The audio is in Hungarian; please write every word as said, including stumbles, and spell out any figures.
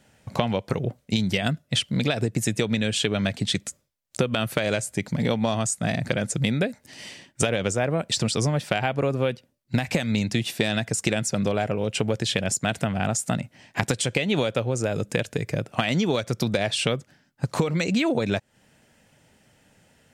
a Canva Pro ingyen, és még lehet egy picit jobb minőségben, meg kicsit többen fejlesztik, meg jobban használják a rendszer, mindegy, zárójelbe zárva, és te most azon vagy felháborodva, hogy nekem, mint ügyfélnek ez kilencven dollárral olcsóbb volt, és én ezt mertem választani. Hát, ha csak ennyi volt a hozzáadott értéked, ha ennyi volt a tudásod, akkor még jó, hogy le.